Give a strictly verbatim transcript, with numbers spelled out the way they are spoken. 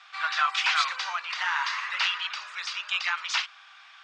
The love keeps the party live. The E D proof is leaking, got me